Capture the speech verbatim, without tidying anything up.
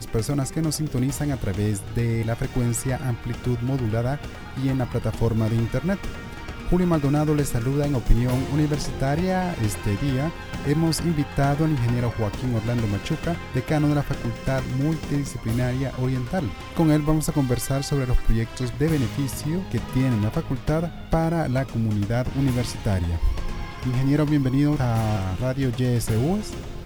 personas que nos sintonizan a través de la frecuencia amplitud modulada y en la plataforma de internet. Julio Maldonado les saluda en Opinión Universitaria. Este día hemos invitado al ingeniero Joaquín Orlando Machuca, decano de la Facultad Multidisciplinaria Oriental. Con él vamos a conversar sobre los proyectos de beneficio que tiene la facultad para la comunidad universitaria. Ingeniero, bienvenido a Radio Y S U S.